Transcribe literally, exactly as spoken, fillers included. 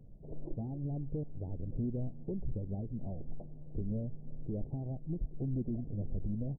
Warnlampe, Wagenheber und dergleichen auch. Dinge, die der Fahrer nicht unbedingt in der Kabine